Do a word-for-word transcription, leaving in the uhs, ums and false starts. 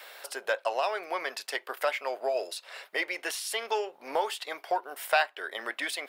that allowing women to take professional roles may be the single most important factor in reducing